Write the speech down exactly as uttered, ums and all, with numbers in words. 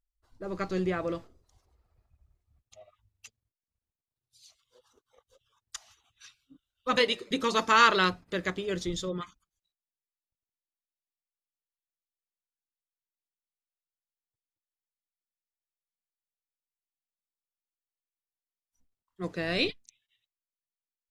L'avvocato del diavolo. Vabbè, di, di cosa parla, per capirci, insomma. Ok.